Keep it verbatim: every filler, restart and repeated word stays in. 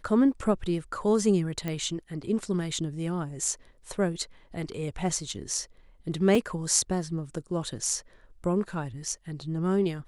common property of causing irritation and inflammation of the eyes, throat, and air passages, and may cause spasm of the glottis, bronchitis, and pneumonia.